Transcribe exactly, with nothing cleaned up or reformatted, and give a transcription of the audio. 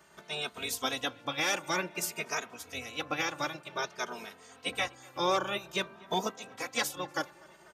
करते हैं ये पुलिस वाले, जब बगैर वारंट किसी के घर घुसते हैं। ये बगैर वारंट की बात कर रहा हूँ मैं, ठीक है। और ये बहुत ही घटिया सलूक कर